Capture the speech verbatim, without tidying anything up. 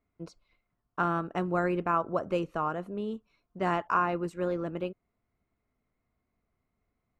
um, and worried about what they thought of me that I was really limiting